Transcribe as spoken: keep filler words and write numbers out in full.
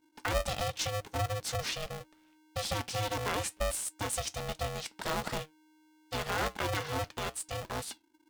Anti-Aging-Blumen zuschieben. Ich erkläre meistens, dass ich die Mittel nicht brauche. Der Rat einer Hautärztin aus